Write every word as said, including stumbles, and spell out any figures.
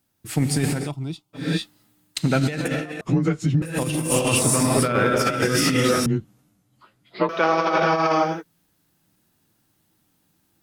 funktioniert halt doch nicht. Und dann werden grundsätzlich Misstausch auszubauen oder ich glaube, da